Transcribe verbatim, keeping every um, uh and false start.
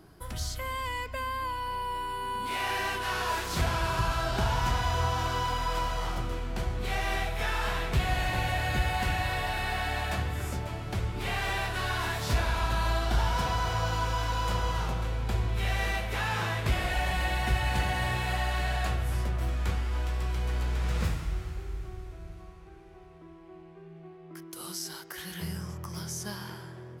Кто закрыл глаза?